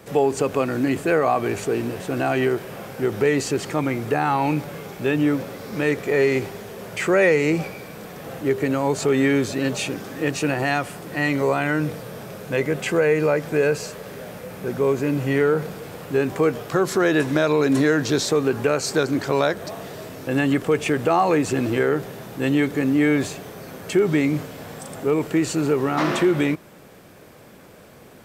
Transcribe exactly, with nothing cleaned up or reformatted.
bolts up underneath there, obviously. So now your, your base is coming down. Then you make a tray. You can also use inch, inch and a half angle iron. Make a tray like this that goes in here. Then put perforated metal in here just so the dust doesn't collect. And then you put your dollies in here. Then you can use tubing, little pieces of round tubing.